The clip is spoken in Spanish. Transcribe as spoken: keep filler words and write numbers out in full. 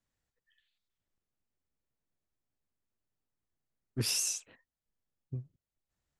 Ush,